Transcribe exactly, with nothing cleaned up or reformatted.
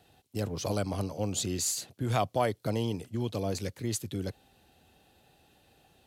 Jerusalemhan on siis pyhä paikka niin juutalaisille kristityille